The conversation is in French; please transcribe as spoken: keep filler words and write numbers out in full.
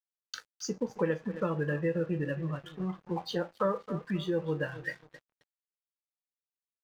C'est pourquoi la plupart de la verrerie de laboratoire contient un ou plusieurs rodages.